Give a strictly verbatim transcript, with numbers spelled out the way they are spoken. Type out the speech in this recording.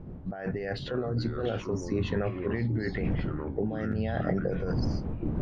by the Astrological Association of Great Britain, Romania and others.